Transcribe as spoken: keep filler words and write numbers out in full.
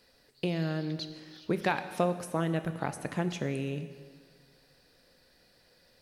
And we've got folks lined up across the country